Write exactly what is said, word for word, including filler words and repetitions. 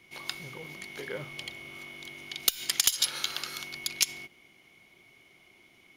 I'll go bigger.